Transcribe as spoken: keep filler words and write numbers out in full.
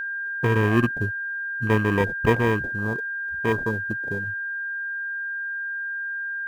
para irte, donde la esposa del Señor fuese anfitriona.